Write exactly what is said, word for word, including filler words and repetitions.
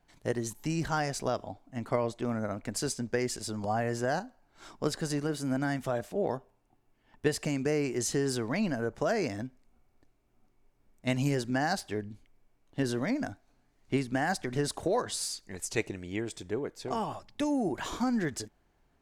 That is the highest level, and Carl's doing it on a consistent basis. And why is that? Well, it's because he lives in the nine five four. Biscayne Bay is his arena to play in, and he has mastered his arena. He's mastered his course. And it's taken him years to do it, too. Oh, dude, hundreds of